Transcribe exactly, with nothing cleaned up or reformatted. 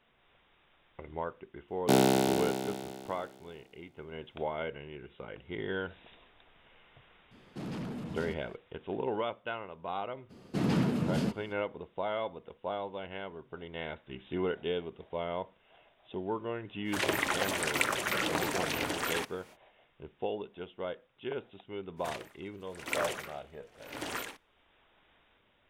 I marked it before. This is the width. This is approximately an eighth of an inch wide on either side here. There you have it. It's a little rough down on the bottom. Tried to clean it up with a file, but the files I have are pretty nasty. See what it did with the file? So we're going to use some camera paper and fold it just right, just to smooth the bottom, even though the file's not hit there.